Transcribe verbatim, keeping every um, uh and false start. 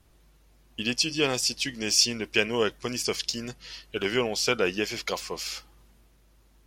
Il étudie à l'Institut Gnessine le piano avec Ponizovkine et le violoncelle à Jefef Grafov.